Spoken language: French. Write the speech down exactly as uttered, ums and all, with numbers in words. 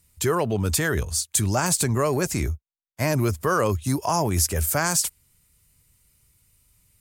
durable materials to last and grow with you. And with Burrow, you always get fast,